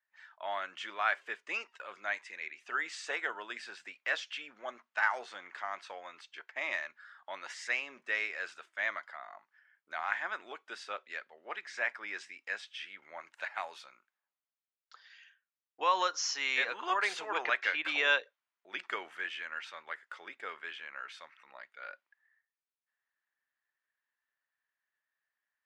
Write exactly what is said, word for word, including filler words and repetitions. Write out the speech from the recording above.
On July fifteenth of nineteen eighty-three, Sega releases the S G one thousand console in Japan on the same day as the Famicom. Now, I haven't looked this up yet, but what exactly is the S G one thousand? Well, let's see. It According to Wikipedia, like a ColecoVision or something, like a ColecoVision or something like that.